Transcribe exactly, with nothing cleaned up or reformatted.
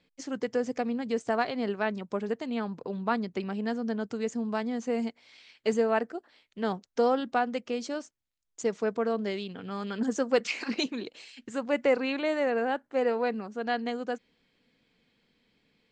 disfruté todo ese camino, yo estaba en el baño, por suerte tenía un, un baño, ¿te imaginas donde no tuviese un baño ese, ese barco? No, todo el pan de quechos se fue por donde vino, no, no, no, eso fue terrible, eso fue terrible de verdad, pero bueno, son anécdotas